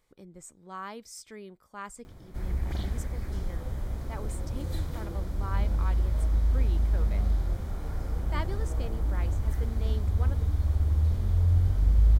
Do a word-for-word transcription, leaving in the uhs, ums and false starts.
in this live stream classic evening of musical theater that was taped in front of a live audience pre-COVID. Fabulous Fanny Brice has been named one of the